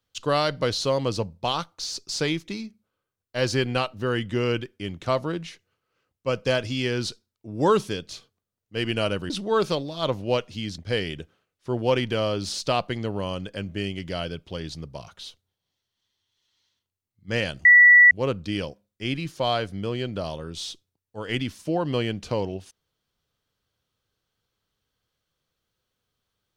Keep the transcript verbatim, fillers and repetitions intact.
described by some as a box safety, as in not very good in coverage, but that he is worth it. Maybe not every. He's worth a lot of what he's paid for what he does, stopping the run and being a guy that plays in the box. Man, what a deal. eighty-five million dollars or eighty-four million dollars total.